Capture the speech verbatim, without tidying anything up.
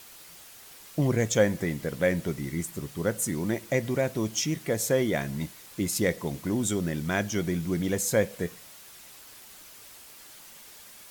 Un recente intervento di ristrutturazione è durato circa sei anni e si è concluso nel maggio del duemilasette.